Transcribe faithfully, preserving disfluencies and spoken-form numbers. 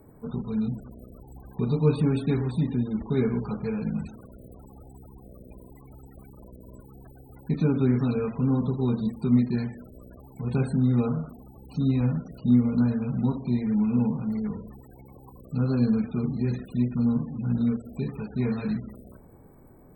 男に施しをしてほしいという声をかけられました。ペテロとヨハネはこの男をじっと見て、私には金や金はないが持っているものをあげよう。ナザレの人イエス・キリストの名によって立ち上がり、